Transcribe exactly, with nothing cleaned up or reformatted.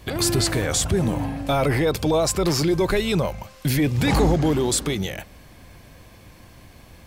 Стискає спину? Аргет-пластир з лідокаїном. Від дикого болю у спині.